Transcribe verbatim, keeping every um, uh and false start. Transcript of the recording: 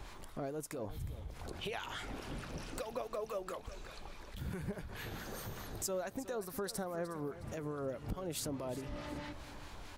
All right, let's go. Yeah. Go, go, go, go, go. So I think that was the first time I ever ever punished somebody.